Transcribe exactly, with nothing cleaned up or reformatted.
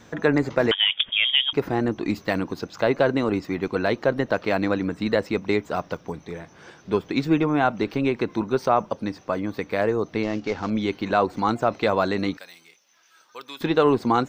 Start करने से पहले के फ़ैन हैं तो इस चैनल को सब्सक्राइब कर दें और इस वीडियो को लाइक कर दें ताकि आने वाली मज़ीद ऐसी अपडेट्स आप तक पहुंचती रहें। दोस्तों इस वीडियो में आप देखेंगे कि तुर्गत साहब अपने सिपाहियों से कह रहे होते हैं कि हम ये किला उस्मान साहब के हवाले नहीं करेंगे, और दूसरी तरफ उस्मान